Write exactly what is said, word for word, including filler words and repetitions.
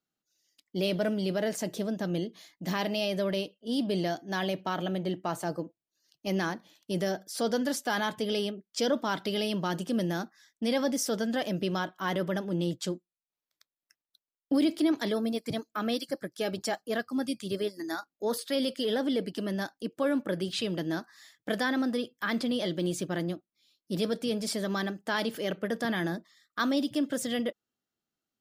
ലേബറും liberal സഖ്യവും തമ്മിൽ ധാരണയായതോടെ ഈ ബില്ല് നാളെ പാർലമെന്റിൽ പാസാകും. എന്നാൽ ഇത് സ്വതന്ത്ര സ്ഥാനാർത്ഥികളെയും ചെറു പാർട്ടികളെയും ബാധിക്കുമെന്ന് നിരവധി സ്വതന്ത്ര എം പിമാർ ആരോപണം ഉന്നയിച്ചു. ഉരുക്കിനും അലൂമിനിയത്തിനും അമേരിക്ക പ്രഖ്യാപിച്ച ഇറക്കുമതി തീരുവയിൽ നിന്ന് ഓസ്ട്രേലിയക്ക് ഇളവ് ലഭിക്കുമെന്ന് ഇപ്പോഴും പ്രതീക്ഷയുണ്ടെന്ന് പ്രധാനമന്ത്രി ആന്റണി അൽബനീസി പറഞ്ഞു. ഇരുപത്തിയഞ്ച് ശതമാനം താരിഫ് ഏർപ്പെടുത്താനാണ് അമേരിക്കൻ പ്രസിഡന്റ്